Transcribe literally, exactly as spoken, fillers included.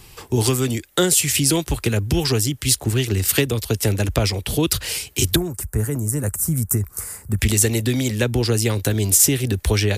aux revenus insuffisants pour que la bourgeoisie puisse couvrir les frais d'entretien d'alpage entre autres et donc pérenniser l'activité. Depuis les années deux mille, la bourgeoisie a entamé une série de projets